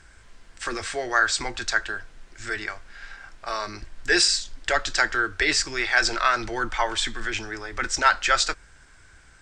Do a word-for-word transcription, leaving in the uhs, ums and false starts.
for the four-wire smoke detector video. Um, this duct detector basically has an onboard power supervision relay, but it's not just a